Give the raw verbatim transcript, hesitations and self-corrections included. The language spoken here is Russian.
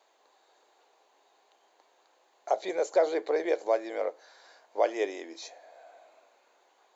афина скажи привет владимир валерьевич